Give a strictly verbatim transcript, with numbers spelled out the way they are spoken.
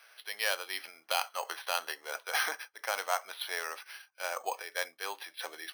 yeah, that even that notwithstanding, the, the, the kind of atmosphere of uh, what they then built in some of these